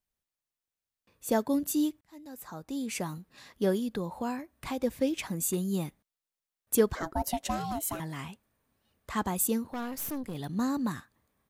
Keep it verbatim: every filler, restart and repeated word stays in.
小公鸡看到草地上有一朵花开得非常鲜艳，就爬过去摘了下来。它把鲜花送给了妈妈，